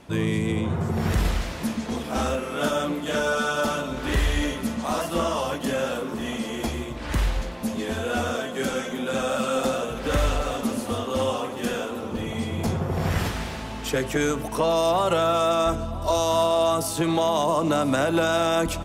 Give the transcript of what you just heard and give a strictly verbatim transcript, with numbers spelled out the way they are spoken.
Muharrem geldi, aza geldi, yere göklerden sada geldi. Çekip kara asimana melek